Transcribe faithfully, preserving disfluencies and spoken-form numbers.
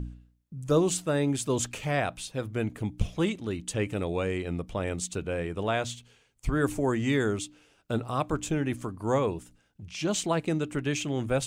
Those things, those caps have been completely taken away in the plans today. The last three or four years, an opportunity for growth, just like in the traditional investment